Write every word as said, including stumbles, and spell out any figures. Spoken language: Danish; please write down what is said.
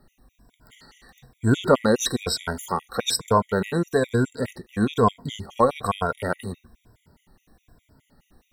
Jødedom adskiller sig fra kristendom blandt andet derved, at jødedom i højere grad er en